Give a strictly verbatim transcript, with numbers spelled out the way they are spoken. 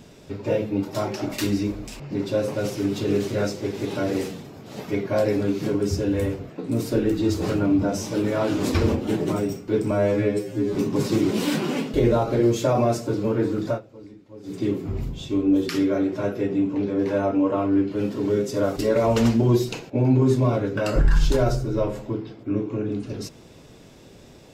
Tehnic, tactic, fizic, deci astea sunt cele trei aspecte care, pe care noi trebuie să le, nu să le gestionăm, dar să le ajustăm cât mai, cât mai repede posibil. Okay, dacă reușeam astăzi un rezultat pozitiv și un meci de egalitate din punct de vedere al moralului pentru băieții Rapid, era un boost, un boost mare, dar și astăzi au făcut lucruri interesante.